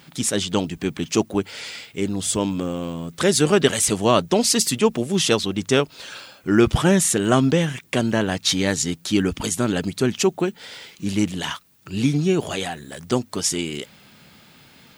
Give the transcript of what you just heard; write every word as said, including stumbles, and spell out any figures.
qu'il s'agit donc du peuple Tchokwe. Et nous sommes euh, très heureux de recevoir dans ce studio pour vous, chers auditeurs, le prince Lambert Kandala Chiaze, qui est le président de la mutuelle Tchokwe. Il est de la lignée royale. Donc c'est